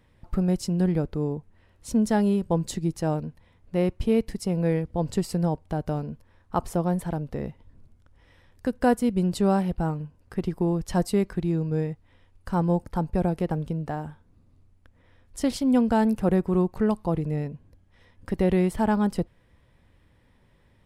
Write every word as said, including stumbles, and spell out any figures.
아픔에 짓눌려도 심장이 멈추기 전 내 피해 투쟁을 멈출 수는 없다던 앞서간 사람들. 끝까지 민주화 해방 그리고 자주의 그리움을 감옥 담벼락에 남긴다. 칠십 년간 결핵으로 쿨럭거리는 그대를 사랑한 죄